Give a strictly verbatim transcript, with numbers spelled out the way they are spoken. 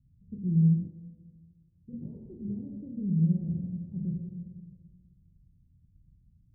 real. Divorce is relatively rare at this